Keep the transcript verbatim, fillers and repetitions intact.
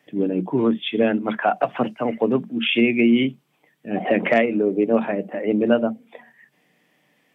duwan ay ku hoos jiraan marka afartan qodob uu sheegayay tankaay loo bino waxay tahay cimilada